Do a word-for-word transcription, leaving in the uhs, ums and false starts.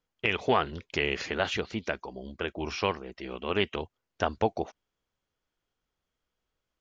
El Juan que Gelasio cita como un precursor de Teodoreto tampoco fue